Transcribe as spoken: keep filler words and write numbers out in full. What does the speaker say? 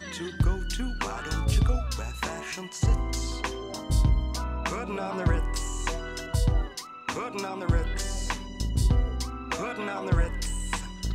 to go to, why don't you go where fashion sits? Putting on the Ritz, putting on the Ritz, putting on the Ritz.